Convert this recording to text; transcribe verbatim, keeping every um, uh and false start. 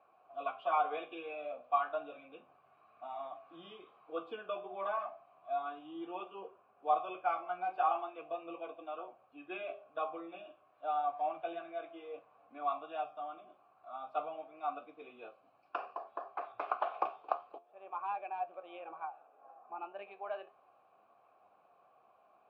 లక్ష ఆరు వేలకి పాడడం జరిగింది. ఈ వచ్చిన డబ్బు కూడా ఈరోజు వరదల కారణంగా చాలామంది ఇబ్బందులు పడుతున్నారు. ఇవే డబ్బుల్ని పవన్ కళ్యాణ్ గారికి మేము అందజేస్తామని సభాముఖంగా అందరికీ తెలియజేస్తాం. శ్రీ మహాగణాధిపతయే నమః. మనందరికీ కూడా